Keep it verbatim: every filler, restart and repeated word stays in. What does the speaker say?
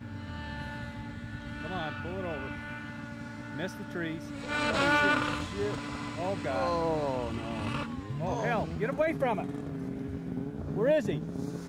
Come on, pull it over. Miss the trees. Oh, shit. Oh, God. Oh, no. Oh, hell. Get away from it. Where is he?